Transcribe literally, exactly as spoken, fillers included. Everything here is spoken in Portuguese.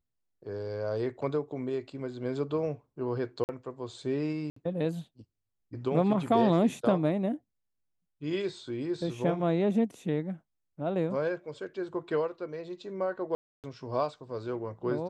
É, aí quando eu comer aqui, mais ou menos, eu dou um, eu retorno pra você Beleza. e, e dou um Vamos marcar um feedback e lanche tal. também, né? Isso, Você isso, vamos. chama aí, a gente chega. Valeu. Vai, com certeza, qualquer hora também a gente marca alguma, um churrasco, fazer alguma coisa